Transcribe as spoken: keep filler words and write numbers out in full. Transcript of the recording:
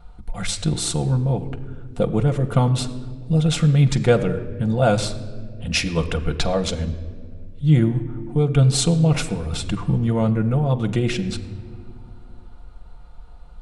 are still so remote that whatever comes, let us remain together unless," and she looked up at Tarzan, "you, who have done so much for us, to whom you are under no obligations,